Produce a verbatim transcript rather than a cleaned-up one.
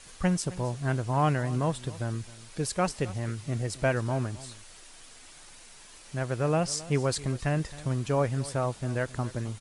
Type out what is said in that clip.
principle and of honor in most of them disgusted him in his better moments. Nevertheless, he was content to enjoy himself in their company.